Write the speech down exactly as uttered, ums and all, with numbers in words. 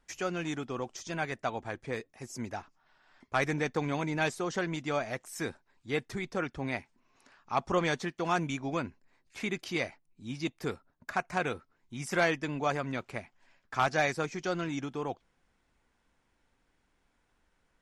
휴전을 이루도록 추진하겠다고 발표했습니다. 바이든 대통령은 이날 소셜미디어 X, 옛 트위터를 통해 앞으로 며칠 동안 미국은 튀르키예, 이집트, 카타르, 이스라엘 등과 협력해 가자에서 휴전을 이루도록